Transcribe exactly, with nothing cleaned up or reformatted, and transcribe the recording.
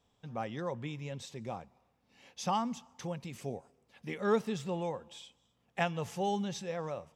by your obedience to God. Psalms twenty-four, the earth is the Lord's, and the fullness thereof,